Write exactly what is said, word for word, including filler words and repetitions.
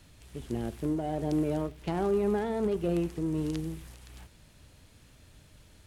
It's nothing but a milk cow your mommy gave to me.